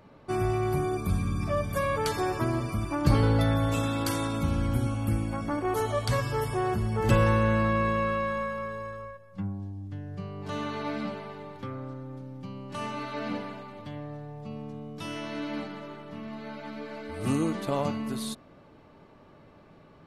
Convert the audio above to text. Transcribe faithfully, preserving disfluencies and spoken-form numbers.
Who taught the